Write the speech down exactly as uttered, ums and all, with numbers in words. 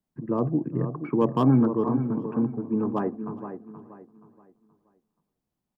Zbladł, jak przyłapany na gorącym uczynku winowajca.